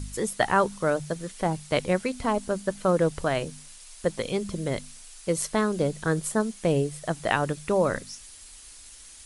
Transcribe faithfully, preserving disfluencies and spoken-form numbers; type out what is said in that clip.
is the outgrowth of the fact that every type of the photoplay, but the intimate, is founded on some phase of the out-of-doors.